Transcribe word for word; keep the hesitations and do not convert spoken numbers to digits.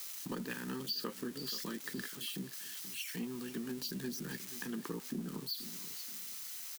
Modano suffered a slight concussion, strained ligaments in his neck, and a broken nose.